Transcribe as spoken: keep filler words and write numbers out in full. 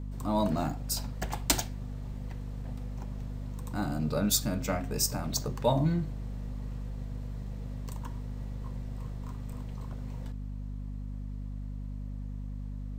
I want that. And I'm just going to drag this down to the bottom.